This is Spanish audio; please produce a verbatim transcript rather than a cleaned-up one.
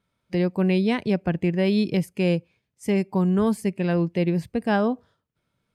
con ella, y a partir de ahí es que se conoce que el adulterio es pecado